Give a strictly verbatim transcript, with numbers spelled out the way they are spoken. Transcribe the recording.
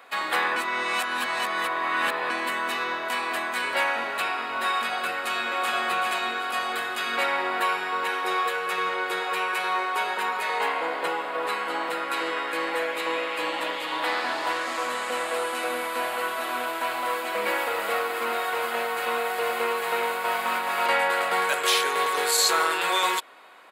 sun will